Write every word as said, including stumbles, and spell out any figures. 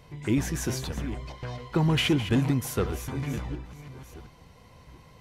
A C System, Commercial Building Services.